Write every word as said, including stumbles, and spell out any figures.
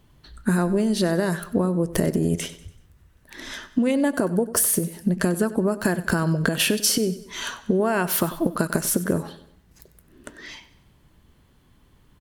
ahabw'enjara waaba otariire. Mbwenu akabokisi nikaza kuba kari ka mugasho ki waafa okakasigaho?